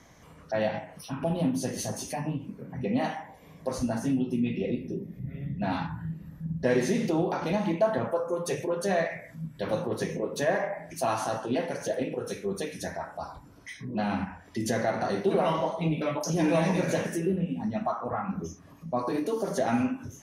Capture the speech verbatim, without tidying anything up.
kayak apa nih yang bisa disajikan nih gitu. Akhirnya presentasi multimedia itu. Nah dari situ akhirnya kita dapat project-project, dapat project-project. Salah satunya kerjain project-project di Jakarta. Nah di Jakarta itu kelompok ini kelompok yang kelompok kerja kecil ini hanya empat orang gitu. Waktu itu kerjaan